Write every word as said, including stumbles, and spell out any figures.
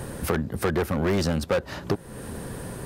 for, for different reasons. But the